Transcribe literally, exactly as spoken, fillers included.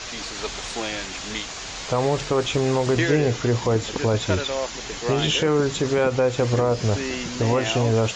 Потому что очень много денег приходится платить. И дешевле тебе отдать обратно. Ты больше ни за что